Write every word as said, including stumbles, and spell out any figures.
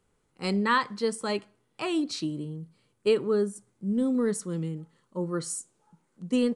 And not just like a cheating. It was numerous women over the